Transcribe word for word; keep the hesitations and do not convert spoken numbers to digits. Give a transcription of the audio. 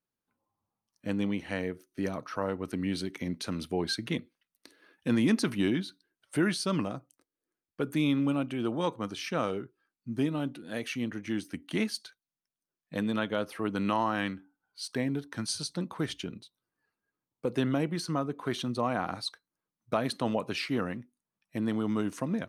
And then we have the outro with the music and Tim's voice again. In the interviews, very similar, but then when I do the welcome of the show, then I actually introduce the guest, and then I go through the nine standard consistent questions. But there may be some other questions I ask based on what they're sharing, and then we'll move from there.